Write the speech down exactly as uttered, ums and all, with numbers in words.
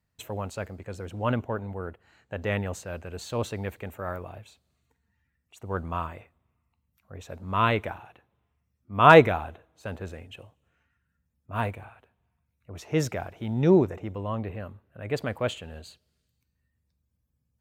for one second, because there's one important word that Daniel said that is so significant for our lives. It's the word my, where he said, my God, my God sent his angel. My God. It was his God. He knew that he belonged to him. And I guess my question is,